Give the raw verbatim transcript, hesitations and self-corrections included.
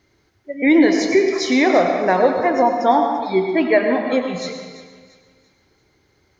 Une sculpture la représentant y est également érigée.